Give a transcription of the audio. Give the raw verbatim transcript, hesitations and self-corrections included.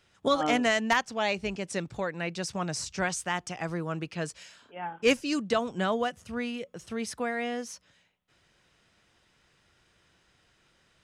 Well, um, and then that's why I think it's important. I just want to stress that to everyone, because yeah. if you don't know what three three square is,